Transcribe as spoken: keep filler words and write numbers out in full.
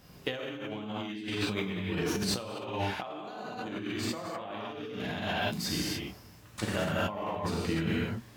everyone is between and with. So I would like to start by looking at, let's see, our points of view here.